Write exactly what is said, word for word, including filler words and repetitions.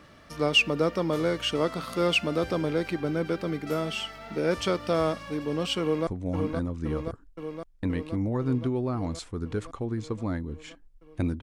להשמדת עמלק, שרק אחרי השמדת עמלק ייבנה בית המקדש, בעת שאתה ריבונו של עולם, of one and of the other, and making more than due allowance for the difficulties of language and the